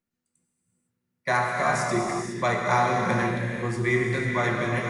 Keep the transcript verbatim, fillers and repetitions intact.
Kafka Stick by Alan Bennett was rewritten by Bennett